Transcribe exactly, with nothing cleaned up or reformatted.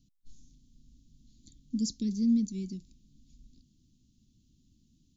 господин медведев